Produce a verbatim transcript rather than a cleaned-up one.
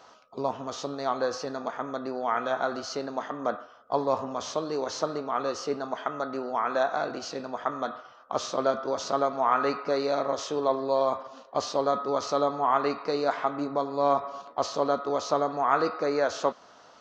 Allahumma salli ala sayyidina Muhammad wa ala ali sayyidina Muhammad. Allahumma salli wa sallim ala sayyidina Muhammad wa ala ali sayyidina Muhammad. Assalatu wassalamu alaika ya Rasulullah. Assalatu wassalamu alaika ya Habiballah. Assalatu wassalamu alaika ya Sob.